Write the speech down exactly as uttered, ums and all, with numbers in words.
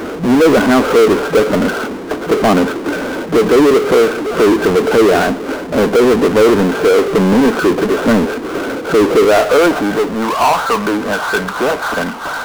You know the household of Stephanus, Stephanus, that they were the first fruits of Achaia, and that they had devoted themselves to ministry to the saints. So he says, I urge you that you also be in subjection